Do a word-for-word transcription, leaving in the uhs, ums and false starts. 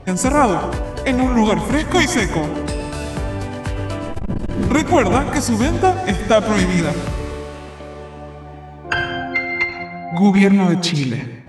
encerrado en un lugar fresco y seco. Recuerda que su venta está prohibida. Gobierno de Chile.